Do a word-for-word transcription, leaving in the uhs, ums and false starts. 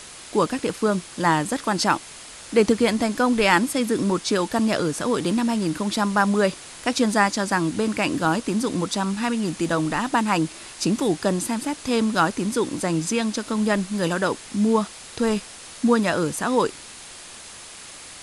của các địa phương là rất quan trọng. Để thực hiện thành công đề án xây dựng một triệu căn nhà ở xã hội đến năm hai nghìn không trăm ba mươi, các chuyên gia cho rằng bên cạnh gói tín dụng một trăm hai mươi nghìn tỷ đồng đã ban hành, chính phủ cần xem xét thêm gói tín dụng dành riêng cho công nhân, người lao động mua, thuê, mua nhà ở xã hội.